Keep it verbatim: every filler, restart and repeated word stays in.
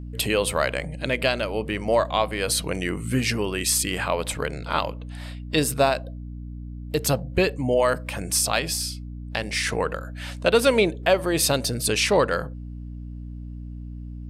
Thiel's writing, and again it will be more obvious when you visually see how it's written out, is that it's a bit more concise and shorter. That doesn't mean every sentence is shorter,